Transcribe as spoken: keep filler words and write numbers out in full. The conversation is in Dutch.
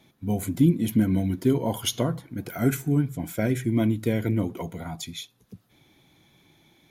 Bovendien is men momenteel al gestart met de uitvoering van vijf humanitaire noodoperaties.